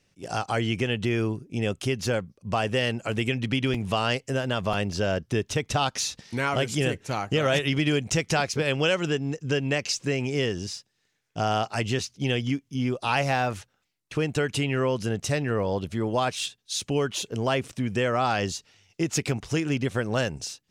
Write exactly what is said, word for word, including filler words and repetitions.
Uh, are you going to do, you know, kids are, by then, are they going to be doing Vine, not Vines, uh, the TikToks? Now like, it's you know, TikTok. Yeah, right? You'll be doing TikToks, and whatever the the next thing is, uh, I just, you know, you, you, I have twin thirteen-year-olds and a ten-year-old. If you watch sports and life through their eyes, it's a completely different lens.